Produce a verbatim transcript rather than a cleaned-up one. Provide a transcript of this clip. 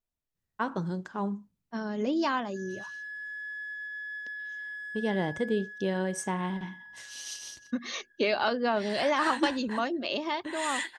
Có còn hơn không. Ờ, lý do là gì ạ? Lý do là thích đi chơi xa. Kiểu ở gần ấy là không có gì mới mẻ hết đúng không?